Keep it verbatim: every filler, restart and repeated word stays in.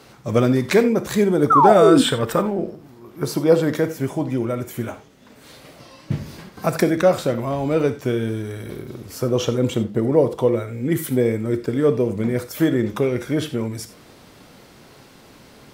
אבל אני כן מתחיל בנקודה שמצאנו, יש סוגיה שנקראת סמיכות גאולה לתפילה. עד כדי כך שהגמרא אומרת סדר שלם של פעולות, כל הנפנה, נויטל יודוב, מניח תפילין, כל רק רישמי ומספר.